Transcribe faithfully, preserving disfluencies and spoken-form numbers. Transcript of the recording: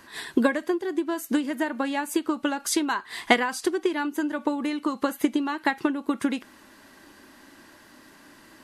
गणतन्त्र दिवस दुई हजार बयासी को उपलक्ष्यमा राष्ट्रपति रामचन्द्र पौडेलको उपस्थितिमा काठमाडौँको टुडी